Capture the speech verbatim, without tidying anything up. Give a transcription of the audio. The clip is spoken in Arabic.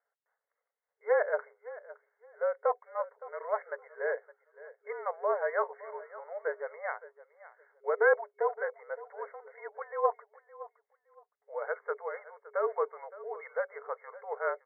يا أخي لا تقنط من رحمة الله، إن الله يغفر الذنوب جميعا، وباب التوبة مفتوح في كل وقت. وهل ستعيد التوبة نقودي التي خسرتها